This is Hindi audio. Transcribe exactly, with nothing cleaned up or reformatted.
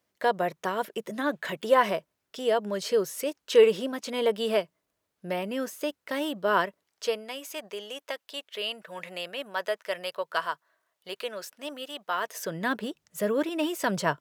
का बर्ताव इतना घटिया है कि अब मुझे उससे चिढ़ ही मचने लगी है। मैंने उससे कई बार चेन्नई से दिल्ली तक की ट्रेन ढूंढने में मदद करने को कहा, लेकिन उसने मेरी बात सुनना भी जरूरी नहीं समझा।